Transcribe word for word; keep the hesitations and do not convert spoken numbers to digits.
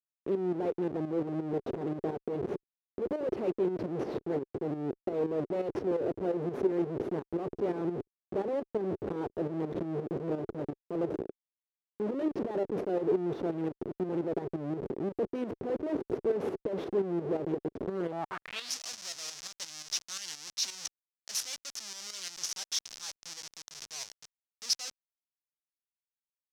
you might even move the chatting about this. You're going to take into the street and say, well, there to oppose a series of snap lockdowns. That all forms part of the mentioning of no COVID policy. There's a link to that episode in the show notes if you want to go back and listen. But these protests were especially newsworthy at the time.